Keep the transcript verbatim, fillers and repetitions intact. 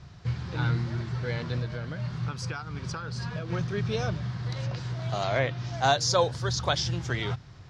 I'm Brandon, the drummer. I'm Scott, I'm the guitarist. And we're three P M. All right. Uh, so, first question for you.